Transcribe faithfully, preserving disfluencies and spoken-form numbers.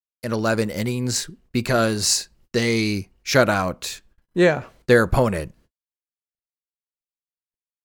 in eleven innings because they shut out yeah. their opponent.